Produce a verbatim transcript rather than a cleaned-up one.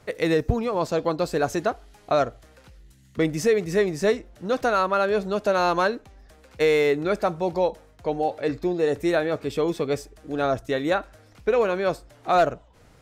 En el puño, vamos a ver cuánto hace la Z. A ver, veintiséis, veintiséis, veintiséis. No está nada mal, amigos, no está nada mal. eh, No es tampoco como el Thunder Steel, amigos, que yo uso, que es una bestialidad. Pero bueno, amigos, a ver,